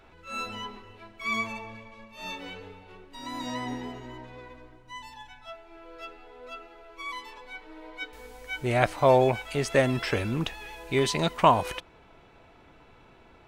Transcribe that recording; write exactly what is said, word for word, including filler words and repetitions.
The F-hole is then trimmed using a craft.